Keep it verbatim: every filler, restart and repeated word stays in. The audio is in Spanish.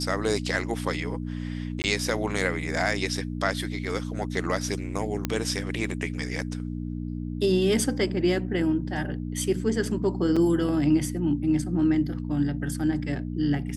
responsable de que algo falló y esa vulnerabilidad y ese espacio que quedó es como que lo hace no volverse a abrir de inmediato. Y eso te quería preguntar, si fueses un poco duro en ese, en esos momentos con la persona que la que